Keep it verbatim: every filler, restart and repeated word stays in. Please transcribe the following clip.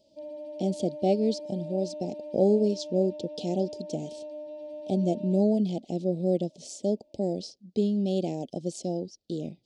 and said beggars on horseback always rode their cattle to death, and that no one had ever heard of a silk purse being made out of a sow's ear.